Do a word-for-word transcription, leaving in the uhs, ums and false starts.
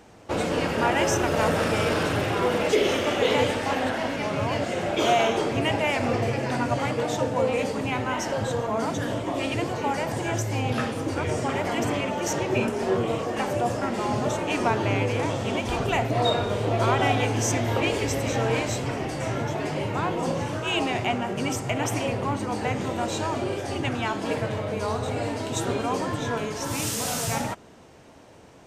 Μ' αρέσει να γράφω για εύκολες, το παιδιά είναι πάνω στον χώρο. Γίνεται, τον αγαπάει τόσο πολύ που είναι η ανάσα του χώρος και γίνεται χορεύτρια στην, χορεύτρια στη λυρική σκηνή. Ταυτόχρονα όμως η Βαλέρια είναι και κλέφτη. Άρα οι συνθήκες της ζωής είναι ένα, είναι ένας θηλυκός Ρομπέν των δασών, είναι μια απλή κακοποιός και στον δρόμο της ζωής της κάνει